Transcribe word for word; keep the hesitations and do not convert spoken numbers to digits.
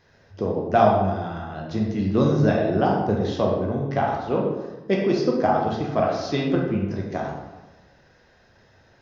da una gentil donzella per risolvere un caso, e questo caso si farà sempre più intricato.